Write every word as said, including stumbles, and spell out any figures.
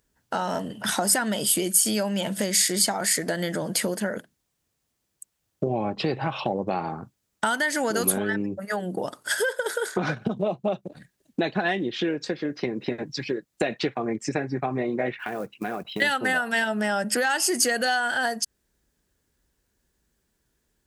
嗯，好像每学期有免费十小时的那种 tutor。哇，这也太好了吧！啊，但是我都从来没有用过。那看来你是确实挺挺，就是在这方面计算机方面应该是还有蛮有天赋的。没有没有没有没有，主要是觉得呃。